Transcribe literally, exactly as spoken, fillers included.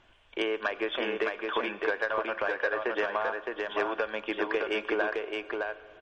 એ migration index થોડી ઘટાડવાનો try કરે છે, જેમાં જેવું તમે કીધું કે એક લાખ એક લાખ